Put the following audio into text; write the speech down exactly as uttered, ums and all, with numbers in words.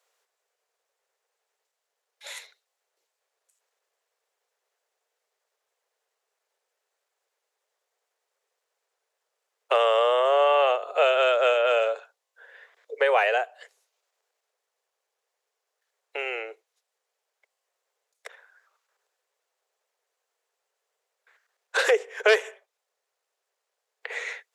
อ๋อเออเออเออเออไม่ไหวละอืมเฮ้ยเฮ้ย